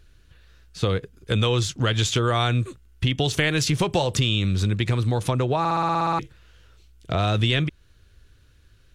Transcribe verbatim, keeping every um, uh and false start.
So, and those register on people's fantasy football teams, and it becomes more fun to watch. Uh, the N B A